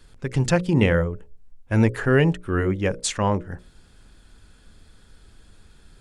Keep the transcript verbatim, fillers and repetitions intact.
The Kentucky narrowed, and the current grew yet stronger.